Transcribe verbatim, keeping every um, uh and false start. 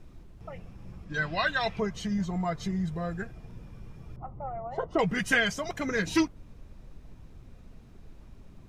Yeah, why y'all put cheese on my cheeseburger? I'm sorry, what? Shut your bitch ass. Someone come in there and shoot.